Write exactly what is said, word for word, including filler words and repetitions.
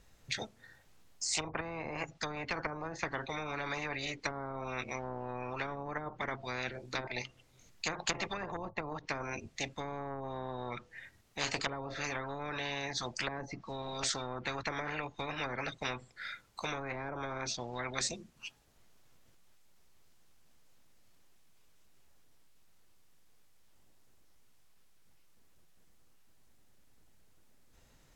Siempre estoy tratando de sacar como una media horita o, o una hora para poder darle. ¿Qué, qué tipo de juegos te gustan? ¿Tipo este Calabozos y Dragones o clásicos? ¿O te gustan más los juegos modernos como, como de armas o algo así?